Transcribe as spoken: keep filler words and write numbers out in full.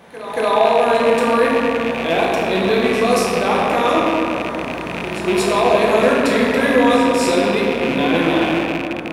Look at all our inventory at N W bus dot com. Please call eight hundred, two three one, seven zero nine nine.